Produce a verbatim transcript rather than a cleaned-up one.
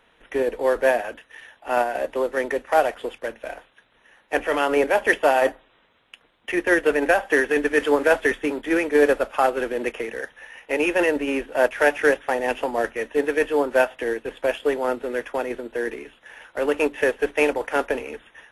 good or bad. Uh, delivering good products will spread fast. And from on the investor side, two-thirds of investors, individual investors, seeing doing good as a positive indicator. And even in these uh, treacherous financial markets, individual investors, especially ones in their twenties and thirties, are looking to sustainable companies